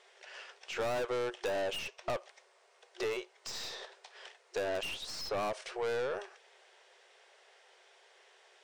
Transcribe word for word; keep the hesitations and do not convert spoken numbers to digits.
driver dash update dash software